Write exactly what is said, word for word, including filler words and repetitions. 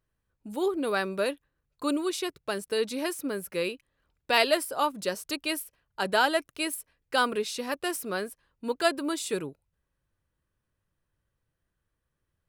وُہ نومبر کُنوُہ شیتھ پنژتأجی ہَس منٛز گٔیۍ پیلس آف جسٹسکِس عدالت کِس کمرٕ شےٚ ہتھس منٛز مُقدمہٕ شروٗع۔